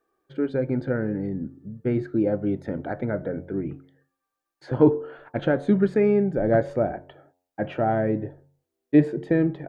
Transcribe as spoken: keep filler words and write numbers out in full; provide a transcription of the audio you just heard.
or second turn in basically every attempt. I think I've done three. So I tried Super Saiyans, I got slapped. I tried this attempt,